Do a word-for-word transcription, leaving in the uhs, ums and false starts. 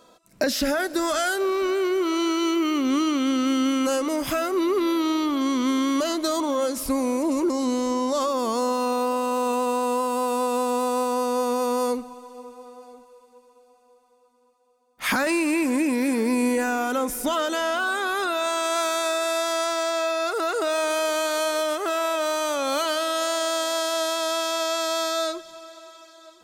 أشهد أن محمد رسول الله حي على الصلاة